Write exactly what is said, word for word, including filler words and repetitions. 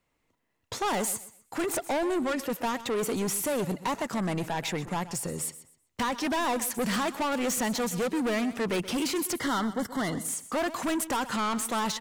Plus, Quince only works with factories that use safe and ethical manufacturing practices. Pack your bags with high-quality essentials you'll be wearing for vacations to come with Quince. Go to quince.com slash